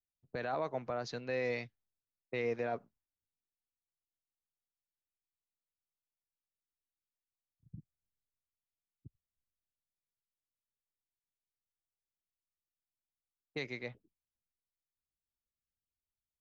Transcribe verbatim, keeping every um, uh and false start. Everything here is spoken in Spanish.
esperaba a comparación de, de, de la... ¿Qué, qué, qué?